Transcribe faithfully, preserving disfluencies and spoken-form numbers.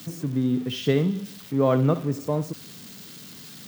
to be ashamed. You are not responsible.